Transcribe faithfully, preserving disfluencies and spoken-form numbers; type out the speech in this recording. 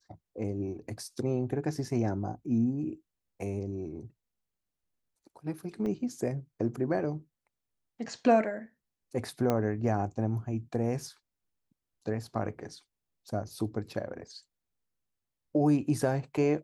el Extreme, creo que así se llama, y el... ¿Cuál fue el que me dijiste? El primero. Explorer. Explorer, ya, tenemos ahí tres, tres parques, o sea, súper chéveres. Uy, ¿y sabes qué?